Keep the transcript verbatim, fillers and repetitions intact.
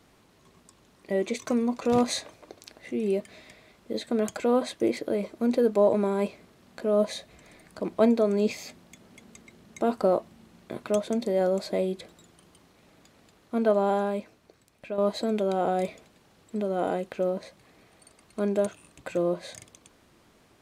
Now just come across, show you here, just coming across basically onto the bottom eye, across, come underneath, back up, and across onto the other side, under that eye, cross, under that eye, under that eye, cross, under, cross,